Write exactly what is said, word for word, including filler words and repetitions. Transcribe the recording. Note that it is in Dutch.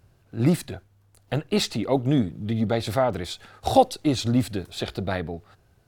liefde. En is die ook nu, die bij zijn vader is. God is liefde, zegt de Bijbel.